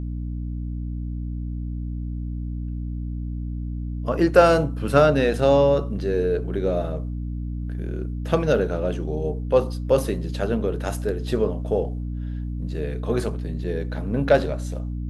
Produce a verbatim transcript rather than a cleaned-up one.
어 일단 부산에서 인제 우리가 그 터미널에 가 가지고 버스 버스에 인제 자전거를 다섯 대를 집어 넣고 인제 거기서부터 인제 강릉까지 갔어.